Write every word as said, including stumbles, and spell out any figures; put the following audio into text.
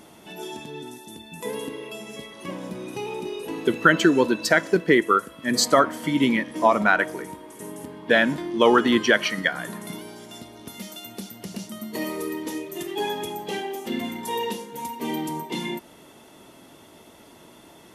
The printer will detect the paper and start feeding it automatically. Then lower the ejection guide.